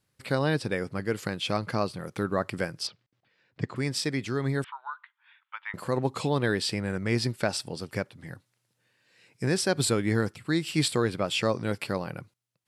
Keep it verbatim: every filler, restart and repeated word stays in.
Carolina today with my good friend Sean Cosner at Third Rock Events. The Queen City drew him here for work, but the incredible culinary scene and amazing festivals have kept him here. In this episode, you hear three key stories about Charlotte, North Carolina.